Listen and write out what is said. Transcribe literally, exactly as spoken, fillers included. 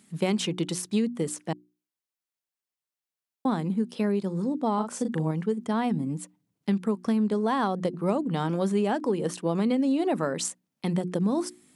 ventured to dispute this fact. One who carried a little box adorned with diamonds and proclaimed aloud that Grognon was the ugliest woman in the universe, and that the most